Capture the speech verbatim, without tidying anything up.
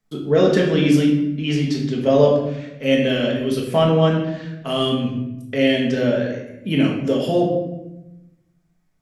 Relatively easily easy to develop, and, uh, it was a fun one, um, and, uh, you know, the whole